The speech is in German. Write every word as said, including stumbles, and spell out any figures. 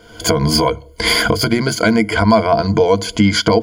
soll. Außerdem ist eine Kamera an Bord, die Staub